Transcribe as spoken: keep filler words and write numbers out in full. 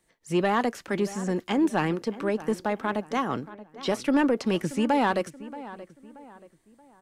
ZBiotics produces an enzyme to break this byproduct down. Just remember to make ZBiotics